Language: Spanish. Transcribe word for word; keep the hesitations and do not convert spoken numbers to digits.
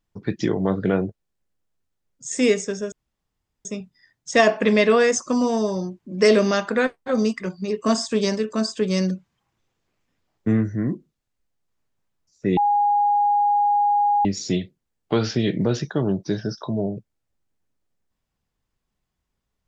objetivo más grande. Sí, eso es así. O sea, primero es como de lo macro a lo micro, ir construyendo, ir construyendo. Ujú. Sí, y sí. Pues sí, básicamente ese es como